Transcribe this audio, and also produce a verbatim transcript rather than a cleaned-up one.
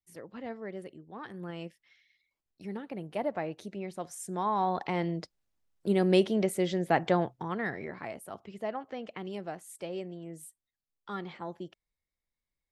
or whatever it is that you want in life, you're not going to get it by keeping yourself small and, you know, making decisions that don't honor your highest self. Because I don't think any of us stay in these unhealthy